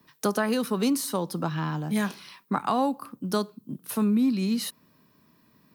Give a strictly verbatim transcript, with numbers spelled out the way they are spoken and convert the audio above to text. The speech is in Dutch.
dat daar heel veel winst valt te behalen. Ja. Maar ook dat families